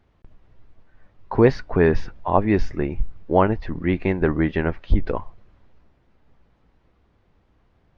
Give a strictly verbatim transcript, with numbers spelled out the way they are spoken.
Quizquiz obviously wanted to regain the region of Quito.